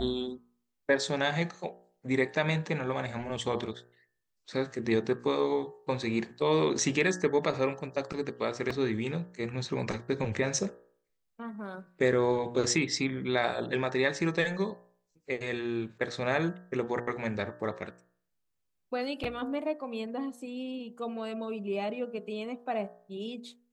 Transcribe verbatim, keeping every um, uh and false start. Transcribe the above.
el personaje co- directamente no lo manejamos nosotros. Sabes que te- yo te puedo conseguir todo. Si quieres, te puedo pasar un contacto que te pueda hacer eso divino, que es nuestro contacto de confianza. Ajá. Pero pues sí, sí, la- el material sí lo tengo. El personal te lo puedo recomendar por aparte. Bueno, ¿y qué más me recomiendas así como de mobiliario que tienes para Stitch?